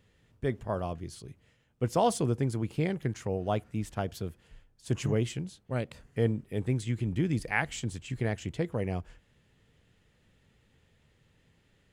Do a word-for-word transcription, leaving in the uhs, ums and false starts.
Big part, obviously. But it's also the things that we can control, like these types of situations. Right. And, and things you can do, these actions that you can actually take right now.